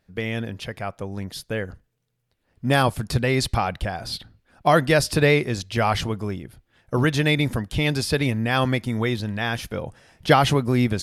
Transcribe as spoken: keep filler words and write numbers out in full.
band and check out the links there. Now for today's podcast. Our guest today is Joshua Gleave. Originating from Kansas City and now making waves in Nashville, Joshua Gleave is